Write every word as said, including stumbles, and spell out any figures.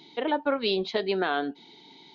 Per la provincia di Manta.